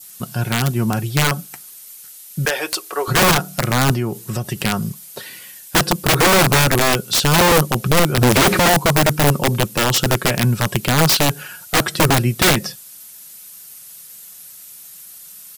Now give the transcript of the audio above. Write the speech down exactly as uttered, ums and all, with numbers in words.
Radio Maria bij het programma Radio Vaticaan. Het programma waar we samen opnieuw een blik mogen werpen op de pauselijke en Vaticaanse actualiteit.